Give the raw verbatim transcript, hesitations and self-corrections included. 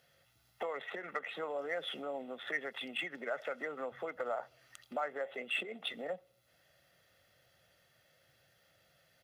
torcendo para que São Lourenço não, não seja atingido, graças a Deus não foi pela mais essa enchente, né?